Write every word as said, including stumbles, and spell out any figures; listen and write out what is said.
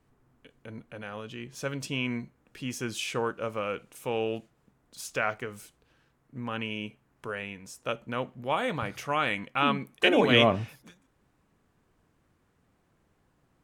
an analogy. seventeen pieces short of a full stack of money brains. That no. Why am I trying? Um. Anyway.